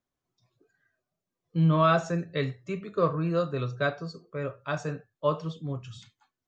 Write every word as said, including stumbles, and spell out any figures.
No hacen el típico ruido de los gatos, pero hacen otros muchos.